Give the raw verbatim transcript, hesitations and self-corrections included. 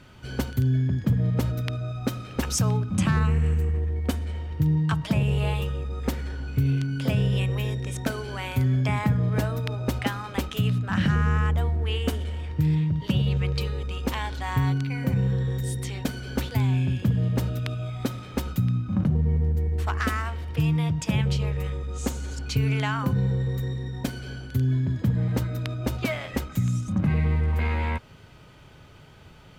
I'm so tired of playing, playing with this bow and arrow. Gonna give my heart away, leave it to the other girls to play. For I've been a temptress too long.